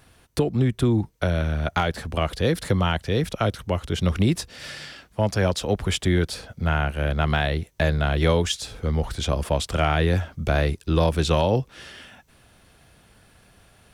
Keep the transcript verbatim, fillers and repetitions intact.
tot nu toe uh, uitgebracht heeft, gemaakt heeft. Uitgebracht dus nog niet. Want hij had ze opgestuurd naar, uh, naar mij en naar Joost. We mochten ze alvast draaien bij Love Is All.